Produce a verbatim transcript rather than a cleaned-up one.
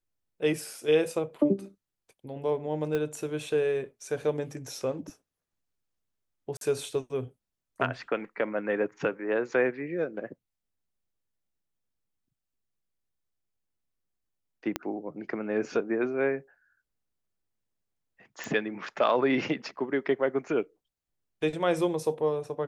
É isso, é essa a pergunta. Tipo, não dá, não há maneira de saber se é, se é realmente interessante ou se é assustador. Acho que a única maneira de saber é viver, né? Tipo, a única maneira de saber é de sendo imortal e descobrir o que é que vai acontecer. Tens mais uma só para só para